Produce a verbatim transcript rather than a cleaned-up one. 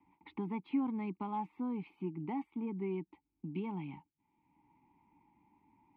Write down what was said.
что за черной полосой всегда следует белая.